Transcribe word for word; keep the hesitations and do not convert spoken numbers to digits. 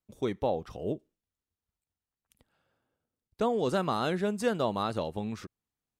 会报仇。当我在马鞍山见到马晓峰时，